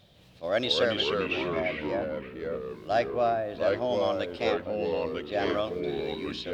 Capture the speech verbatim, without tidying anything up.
or any or service you may have here. Likewise, at home on the camp, General, to the use of